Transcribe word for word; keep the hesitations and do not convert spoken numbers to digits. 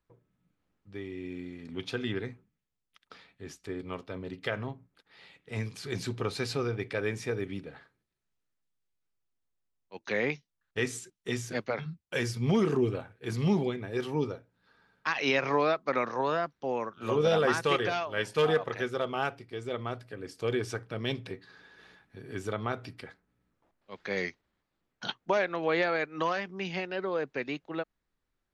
de lucha libre, este norteamericano, en su, en su proceso de decadencia de vida. Ok. Es, es, Eh, pero- es muy ruda, es muy buena, es ruda. ah, y es ruda, pero ruda por lo Ruda la historia, dramática. la o- historia ah, ok, porque es dramática, es dramática la historia, exactamente, es dramática. ok. Bueno, voy a ver, no es mi género de película,